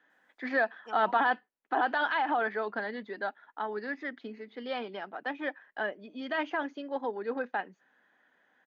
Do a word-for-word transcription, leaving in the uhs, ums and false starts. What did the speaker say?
就是呃把它把它当爱好的时候，可能就觉得啊，我就是平时去练一练吧。但是呃一一旦上心过后，我就会反思，